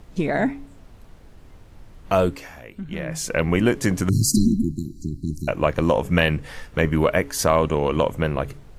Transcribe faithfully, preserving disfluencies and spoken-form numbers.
here. Okay, mm-hmm. yes. And we looked into the like a lot of men maybe were exiled, or a lot of men like